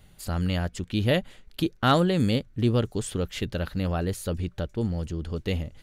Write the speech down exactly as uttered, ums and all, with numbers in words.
सामने आ चुकी है कि आंवले में लीवर को सुरक्षित रखने वाले सभी तत्व मौजूद होते हैं।